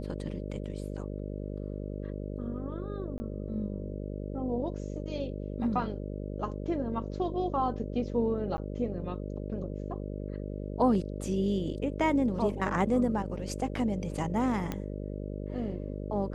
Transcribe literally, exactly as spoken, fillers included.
들을 때도 있어. 아, 음, 그럼 혹시 음. 약간 라틴 음악 초보가 듣기 좋은 라틴 음악 같은 거 있어? 어, 있지. 일단은 어, 우리가 뭐, 아는 어, 음악으로 시작하면 되잖아. 응. 어,